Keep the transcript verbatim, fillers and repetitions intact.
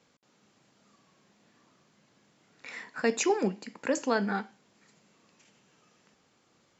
хочу мультик про слона